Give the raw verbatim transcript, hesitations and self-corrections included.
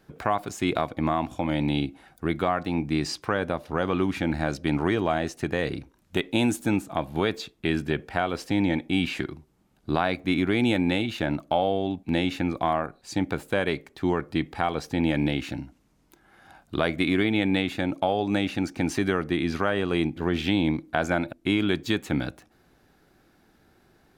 prophecy of Imam Khomeini regarding the spread of revolution has been realized today, the instance of which is the Palestinian issue. Like the Iranian nation, all nations are sympathetic toward the Palestinian nation. Like the Iranian nation, all nations consider the Israeli regime as an illegitimate